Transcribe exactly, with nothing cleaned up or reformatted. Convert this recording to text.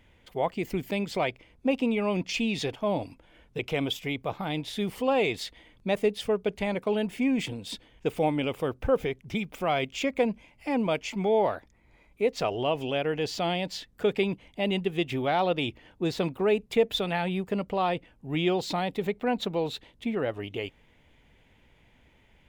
Walk you through things like making your own cheese at home, the chemistry behind soufflés, methods for botanical infusions, the formula for perfect deep-fried chicken, and much more. It's a love letter to science, cooking, and individuality, with some great tips on how you can apply real scientific principles to your everyday.